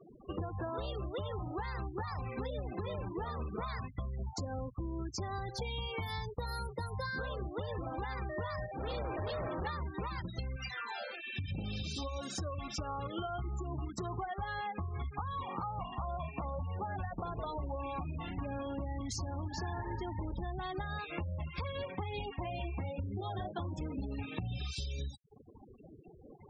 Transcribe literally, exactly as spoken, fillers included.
We will run, run, we will run, run。救护车去远方，刚刚。We will run, run, we will run, run。左手着了，救护车快来！哦哦哦哦，快来帮帮我！有人受伤，救护车来了！嘿嘿嘿嘿，我的帮助你。